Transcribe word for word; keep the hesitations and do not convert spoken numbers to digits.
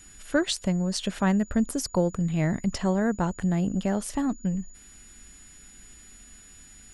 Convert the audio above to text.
First thing was to find the Princess Goldenhair and tell her about the Nightingale's Fountain.